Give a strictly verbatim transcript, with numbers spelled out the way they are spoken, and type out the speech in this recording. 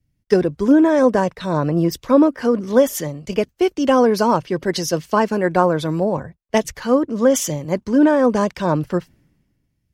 Go to Blue Nile dot com and use promo code LISTEN to get fifty dollars off your purchase of five hundred dollars or more. That's code LISTEN at Blue Nile dot com for